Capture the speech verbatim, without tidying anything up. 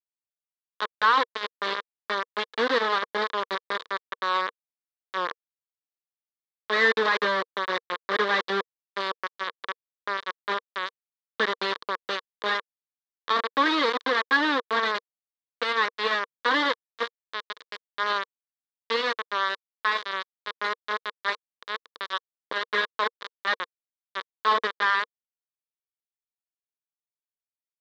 Where do I go? What do I do?